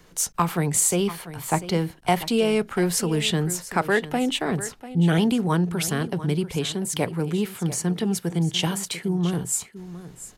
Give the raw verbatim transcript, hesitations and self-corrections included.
offering safe, effective, F D A-approved solutions covered by insurance. ninety-one percent of MIDI patients get relief from symptoms within just two months.